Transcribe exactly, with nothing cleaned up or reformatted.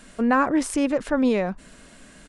will not receive it from you.